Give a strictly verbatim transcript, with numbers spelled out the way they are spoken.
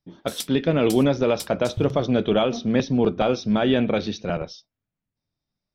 Expliquen algunes de les catàstrofes naturals més mortals mai enregistrades.